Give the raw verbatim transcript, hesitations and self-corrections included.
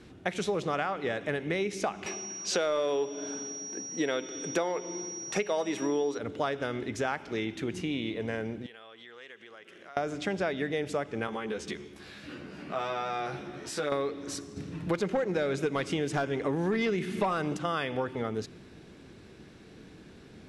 Extrasolar is not out yet, and it may suck. So, you know, don't take all these rules and apply them exactly to a T, and then, you know, a year later be like, as it turns out, your game sucked, and now mine does too. Uh, so, so, what's important though is that my team is having a really fun time working on this.